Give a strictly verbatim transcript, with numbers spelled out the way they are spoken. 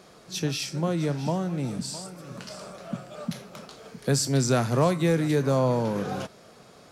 چشمای ما نیست، اسم زهرا گریه دار.